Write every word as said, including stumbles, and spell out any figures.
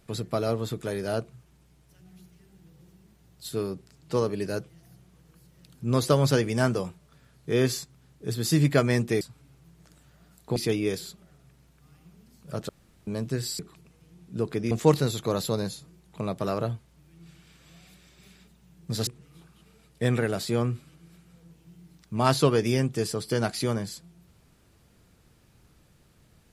por su palabra, por su claridad, su toda habilidad. No estamos adivinando, es específicamente como dice ahí es mentes lo que dice, conforten sus corazones con la palabra en relación, más obedientes a usted en acciones.